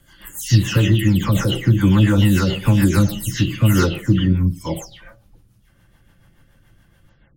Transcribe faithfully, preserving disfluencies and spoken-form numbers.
Il s'agit d'une tentative de modernisation des institutions de la sublime porte.